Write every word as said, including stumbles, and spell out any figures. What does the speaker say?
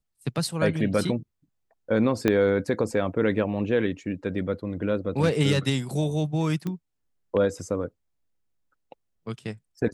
C'est pas sur la avec les Lune, si? bâtons. Euh, non, c'est, euh, tu sais, quand c'est un peu la guerre mondiale et tu as des bâtons de glace, bâtons de Ouais, et il y feu. a des gros robots et tout. Ouais, c'est ça, ouais. Ok.